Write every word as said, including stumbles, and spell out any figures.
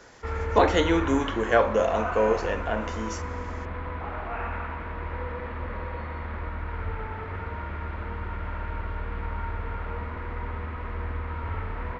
What can you do to help the uncles and aunties?